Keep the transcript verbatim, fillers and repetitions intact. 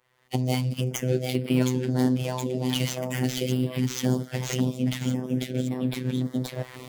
And then he interrupted the old man, the old man just as he himself had been interrupted, interrupted, interrupted.